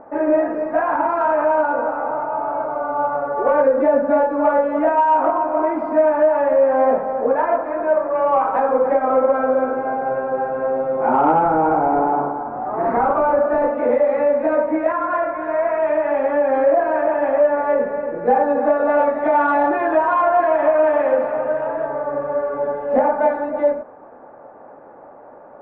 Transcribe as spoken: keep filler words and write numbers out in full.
السهر والجسد وياهم مشى ولكن الروح بكربل آه خبرتك هيزك يا عقلي زلزل كان العرش شاف الجسد